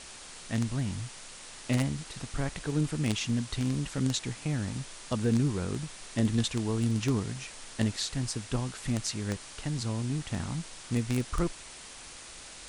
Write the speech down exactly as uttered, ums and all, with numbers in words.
and blame, and to the practical information obtained from Mister Herring of the New Road and Mister William George, an extensive dog fancier at Kensall, Newtown, may be appropriate.